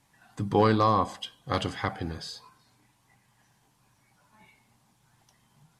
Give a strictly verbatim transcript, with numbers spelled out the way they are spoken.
The boy laughed out of happiness.